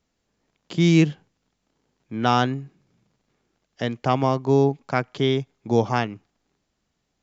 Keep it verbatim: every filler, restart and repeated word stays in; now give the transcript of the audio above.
Kheer Naan and Tamago Kake Gohan